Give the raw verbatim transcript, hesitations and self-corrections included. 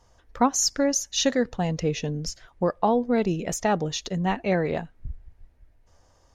Prosperous sugar plantations were already established in that area.